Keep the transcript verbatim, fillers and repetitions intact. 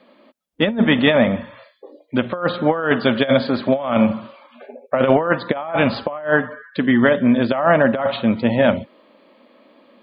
In the beginning, the first words of Genesis one are the words God inspired to be written as our introduction to Him.